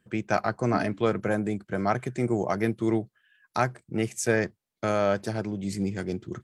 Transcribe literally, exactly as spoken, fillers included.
pýta, ako na employer branding pre marketingovú agentúru, ak nechce uh, ťahať ľudí z iných agentúr.